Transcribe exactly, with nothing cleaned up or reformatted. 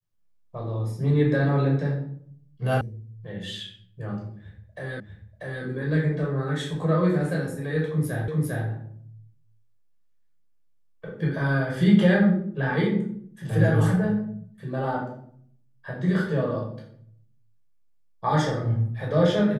خلاص، مين يبدأ، انا ولا انت؟ لا. ماشي، يلا. آه بما انك انت مالكش في الكورة قوي، فهسأل أسئلة ايه تكون سهلة تكون سهلة. بيبقى في كام لعيب في الفرقة ماشي. الواحدة في الملعب؟ هديك اختيارات: عشرة، مم. حداشر،